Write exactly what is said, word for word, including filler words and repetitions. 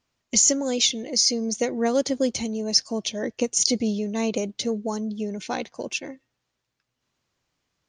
Assimilation assumes that relatively tenuous culture gets to be united to one unified culture.